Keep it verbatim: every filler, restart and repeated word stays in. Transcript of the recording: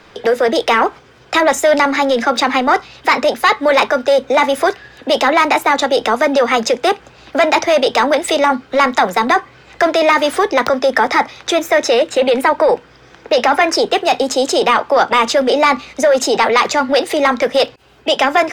Đối với bị cáo, theo luật sư năm hai nghìn không trăm hai mươi mốt, Vạn Thịnh Phát mua lại công ty Lavifood, bị cáo Lan đã giao cho bị cáo Vân điều hành trực tiếp. Vân đã thuê bị cáo Nguyễn Phi Long làm tổng giám đốc. Công ty Lavifood là công ty có thật, chuyên sơ chế, chế biến rau củ. Bị cáo Vân chỉ tiếp nhận ý chí chỉ đạo của bà Trương Mỹ Lan rồi chỉ đạo lại cho Nguyễn Phi Long thực hiện. Bị cáo Vân